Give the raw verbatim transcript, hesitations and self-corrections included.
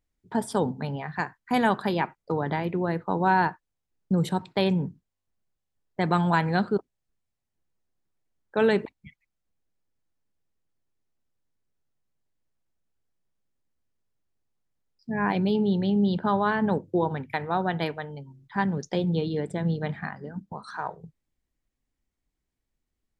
ผสมอย่างเงี้ยค่ะให้เราขยับตัวได้ด้วยเพราะว่าหนูชอบเต้นแต่บางวันก็คือก็เลยใช่ไม่มีไม่มีเพราะว่าหนูกลัวเหมือนกันว่าวันใดวันหนึ่งถ้าหนูเต้นเยอะๆจะมีปัญหาเรื่องหัวเข่า